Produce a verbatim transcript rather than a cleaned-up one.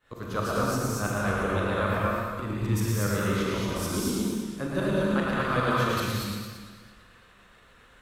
of adjustments that I will have in this variation of the scene, and then I can either choose